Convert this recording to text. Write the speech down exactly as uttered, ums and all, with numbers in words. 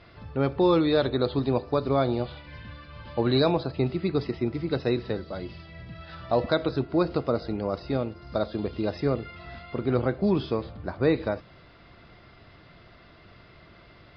No me puedo olvidar que los últimos cuatro años obligamos a científicos y a científicas a irse del país, a buscar presupuestos para su innovación, para su investigación, porque los recursos, las becas,